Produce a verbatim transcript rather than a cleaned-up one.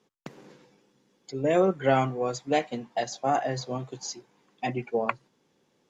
The level ground was blackened as far as one could see, and it was.